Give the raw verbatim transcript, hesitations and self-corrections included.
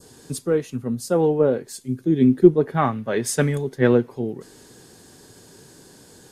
Inspiration from several works, including Kubla Khan by Samuel Taylor Coleridge.